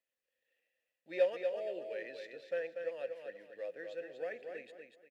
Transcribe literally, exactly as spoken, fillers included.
We ought always to thank God for you, brothers, and rightly